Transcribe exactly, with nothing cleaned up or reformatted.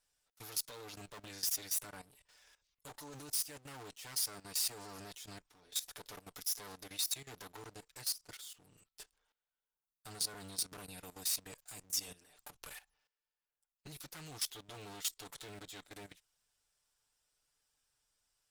в расположенном поблизости ресторане. Около двадцати одного часа она села в ночной поезд, которому предстояло довезти ее до города Эстерсунд. Она заранее забронировала себе отдельное купе. Не потому, что думала, что кто-нибудь ее когда-нибудь